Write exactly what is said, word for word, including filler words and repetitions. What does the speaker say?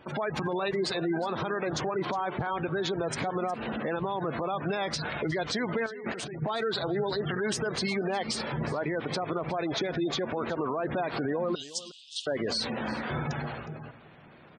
Fight for the ladies in the one twenty-five pound division. That's coming up in a moment. But up next, we've got two very interesting fighters, and we will introduce them to you next, right here at the Tough Enough Fighting Championship. We're coming right back to the Oilers Vegas.